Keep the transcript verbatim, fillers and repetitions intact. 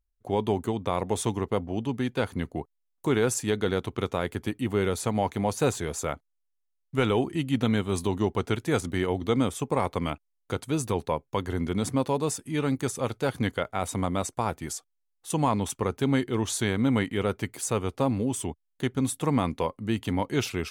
kuo daugiau darbo su grupe būdų bei technikų, kurias jie galėtų pritaikyti įvairiose mokymo sesijose. Vėliau, įgydami vis daugiau patirties bei augdami, supratome, kad vis dėlto pagrindinis metodas, įrankis ar technika esame mes patys. Sumanūs pratimai ir užsiėmimai yra tik savita mūsų, kaip instrumento veikimo išraiška.